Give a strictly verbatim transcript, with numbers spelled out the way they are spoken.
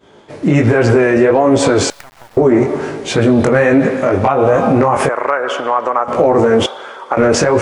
I des de llavors, avui, l'Ajuntament, el batlle, no ha fet res, no ha donat ordres als seus